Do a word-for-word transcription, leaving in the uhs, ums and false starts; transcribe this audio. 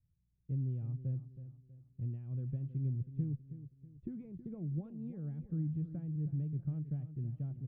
in the offense, and now they're benching him with two two games to go, one year after he just signed this mega contract, and Josh